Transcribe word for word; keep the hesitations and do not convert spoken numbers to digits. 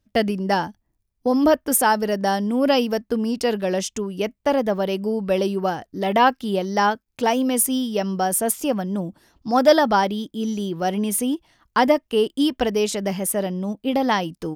ಮಟ್ಟದಿಂದ ಒಂಬತ್ತು ಸಾವಿರದ ನೂರಐವತ್ತು ಮೀಟರ್‌ಗಳಷ್ಟು ಎತ್ತರದವರೆಗೂ ಬೆಳೆಯುವ ಲಡಾಕಿಯೆಲ್ಲಾ ಕ್ಲೈಮೆಸಿ ಎಂಬ ಸಸ್ಯವನ್ನು ಮೊದಲ ಬಾರಿ ಇಲ್ಲಿ ವರ್ಣಿಸಿ ಅದಕ್ಕೆ ಈ ಪ್ರದೇಶದ ಹೆಸರನ್ನು ಇಡಲಾಯಿತು.